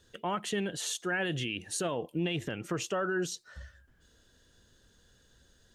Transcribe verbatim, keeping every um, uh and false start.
auction strategy. So, Nathan, for starters,